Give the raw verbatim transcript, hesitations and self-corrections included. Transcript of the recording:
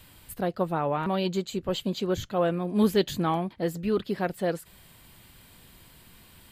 strajkowała. Moje dzieci poświęciły szkołę muzyczną, zbiórki harcerskie.